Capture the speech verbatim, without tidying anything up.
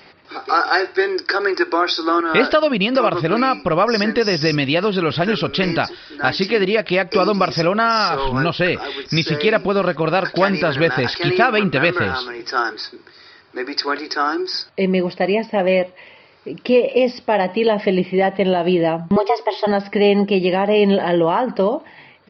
He estado viniendo a Barcelona probablemente desde mediados de los años ochenta, así que diría que he actuado en Barcelona, no sé, ni siquiera puedo recordar cuántas veces, quizá veinte veces. Eh, me gustaría saber, ¿qué es para ti la felicidad en la vida? Muchas personas creen que llegar en, a lo alto